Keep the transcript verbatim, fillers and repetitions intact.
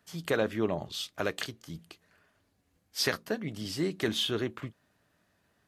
à la violence, à la critique. Certains lui disaient qu'elle serait plus